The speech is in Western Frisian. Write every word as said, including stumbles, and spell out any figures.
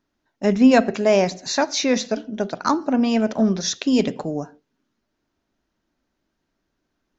It wie op it lêst sa tsjuster dat der amper mear wat ûnderskiede koe.